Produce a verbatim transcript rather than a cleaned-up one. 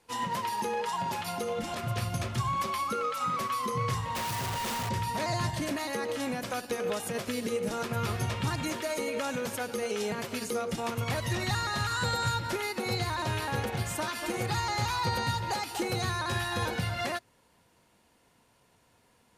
तते बसे तिली धन भागिते गलु सते आखिर सपन एतिया फिरिया साथी रे